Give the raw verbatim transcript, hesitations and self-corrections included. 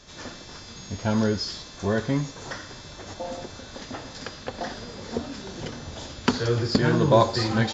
The camera is working. So the seal the box. Make